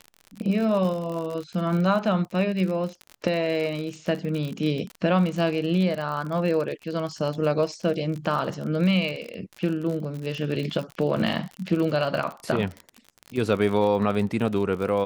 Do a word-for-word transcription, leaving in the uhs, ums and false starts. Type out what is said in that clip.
Io sono andata un paio di volte negli Stati Uniti, però mi sa che lì era nove ore, perché io sono stata sulla costa orientale, secondo me è più lungo invece per il Giappone, più lunga la Sì, tratta. io sapevo una ventina d'ore, però